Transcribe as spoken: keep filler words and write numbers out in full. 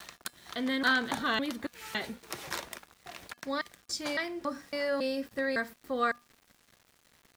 And then um, we've got one, two, three, three, four,